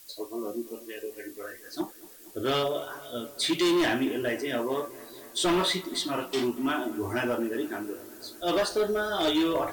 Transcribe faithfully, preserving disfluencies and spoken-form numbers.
छलफलहरू प्रक्रियाहरू अगाडि बढाएका छौँ र छिटै नै हामी यसलाई चाहिँ अब संरक्षित स्मारकको रूपमा घोषणा गर्ने गरी काम गरिरहेका छौँ। वास्तवमा यो